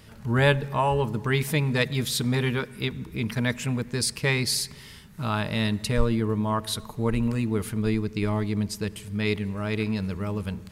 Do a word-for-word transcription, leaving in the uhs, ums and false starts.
read all of the briefing that you've submitted in connection with this case uh, and tailor your remarks accordingly. We're familiar with the arguments that you've made in writing and the relevant